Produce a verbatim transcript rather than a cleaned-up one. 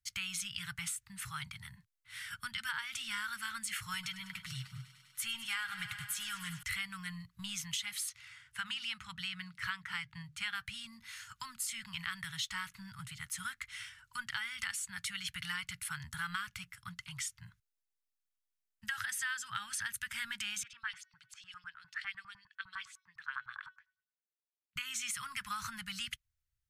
Daisy ihre besten Freundinnen. Und über all die Jahre waren sie Freundinnen geblieben. Zehn Jahre mit Beziehungen, Trennungen, miesen Chefs, Familienproblemen, Krankheiten, Therapien, Umzügen in andere Staaten und wieder zurück und all das natürlich begleitet von Dramatik und Ängsten. Doch es sah so aus, als bekäme Daisy die meisten Beziehungen und Trennungen, am meisten Drama ab. Daisys ungebrochene Beliebtheit